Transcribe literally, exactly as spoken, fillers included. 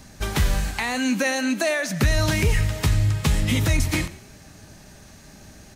And then there's Billy. He thinks people